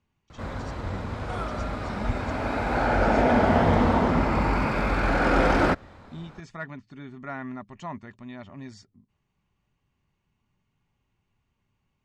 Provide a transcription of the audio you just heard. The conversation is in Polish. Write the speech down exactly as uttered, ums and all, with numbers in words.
I to jest fragment, który wybrałem na początek, ponieważ on jest